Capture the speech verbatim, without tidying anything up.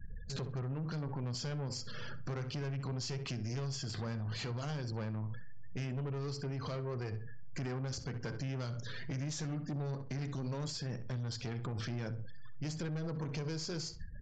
esto, pero nunca lo conocemos. Pero aquí David conocía que Dios es bueno, Jehová es bueno. Y número dos, te dijo algo de crear una expectativa. Y dice el último, Él conoce en los que Él confía. Y es tremendo porque a veces